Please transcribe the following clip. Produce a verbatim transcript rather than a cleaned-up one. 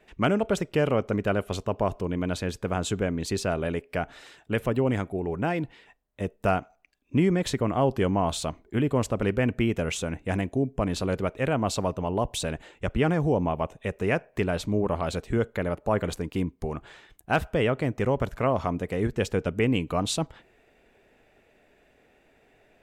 Mä nyt nopeasti kerron, että mitä leffassa tapahtuu, niin mennään siihen sitten vähän syvemmin sisälle. Eli leffan juonihan kuuluu näin, että New Mexicon autiomaassa ylikonstaapeli Ben Peterson ja hänen kumppaninsa löytyvät erämaassa valtavan lapsen, ja pian he huomaavat, että jättiläismuurahaiset hyökkäilevät paikallisten kimppuun. F B I-agentti Robert Graham tekee yhteistyötä Benin kanssa,